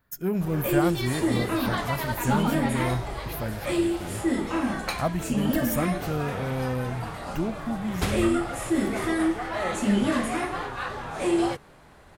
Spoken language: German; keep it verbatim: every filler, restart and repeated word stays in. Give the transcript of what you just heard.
Ist irgendwo im Fernsehen, oder was im Fernsehen, oder ich weiß es nicht. Habe ich eine interessante äh, Doku gesehen.